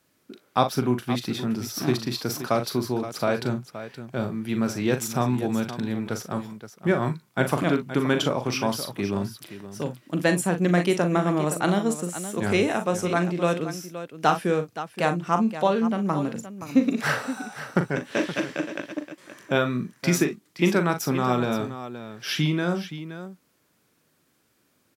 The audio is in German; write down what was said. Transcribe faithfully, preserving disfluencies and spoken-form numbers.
absolut wichtig und es ist richtig, dass gerade zu so Zeiten, ähm, wie wir sie jetzt haben, wo wir drin leben, das auch, ja, einfach ja, den Menschen auch eine Chance zu geben. So, und wenn es halt nicht mehr geht, dann machen wir was anderes, das ist okay, ja. aber solange die Leute uns dafür gern haben wollen, dann machen wir das. ähm, diese internationale Schiene